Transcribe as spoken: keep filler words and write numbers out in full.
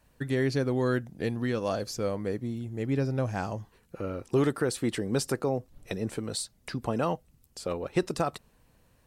Gary said the word in real life, so maybe maybe he doesn't know how. Uh, Ludacris featuring Mystical and Infamous two point oh. So uh, hit the top.